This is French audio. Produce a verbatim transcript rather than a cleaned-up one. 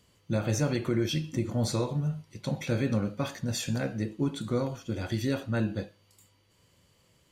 La réserve écologique des Grands Ormes est enclavée dans le parc national des Hautes Gorges de la rivière Malbaie.